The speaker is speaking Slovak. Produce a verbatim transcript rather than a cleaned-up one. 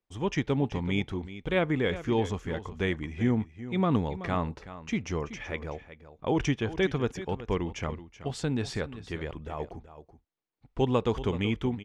Voči tomuto mýtu prejavili aj filozofi ako David Hume, Immanuel Kant či George Hegel. A určite v tejto veci odporúčam osemdesiatu deviatu dávku. Podľa tohto mýtu